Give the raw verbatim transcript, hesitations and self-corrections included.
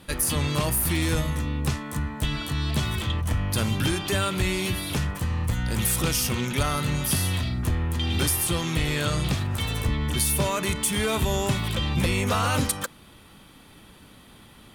Heizung auf vier, dann blüht der Mief in frischem Glanz bis zu mir, bis vor die Tür, wo niemand